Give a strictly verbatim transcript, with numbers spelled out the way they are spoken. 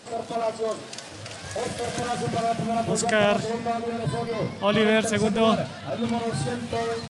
Oscar, Oliver, segundo.